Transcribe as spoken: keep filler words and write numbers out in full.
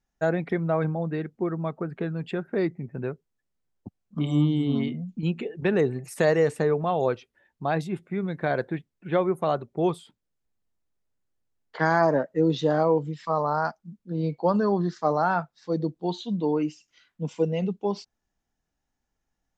tentaram incriminar o irmão dele por uma coisa que ele não tinha feito, entendeu? E, Uhum. e que- beleza, de série essa aí é uma ótima. Mas de filme, cara, tu, tu já ouviu falar do Poço? Cara, eu já ouvi falar, e quando eu ouvi falar, foi do Poço dois, não foi nem do Poço.